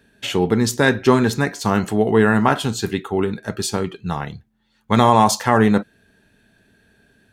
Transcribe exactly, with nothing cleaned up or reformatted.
But instead, join us next time for what we are imaginatively calling episode nine, when I'll ask Carolina